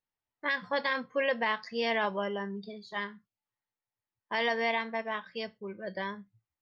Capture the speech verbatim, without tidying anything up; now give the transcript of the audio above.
من خودم پول بقیه را بالا می کشم. حالا برم به بقیه پول بدم.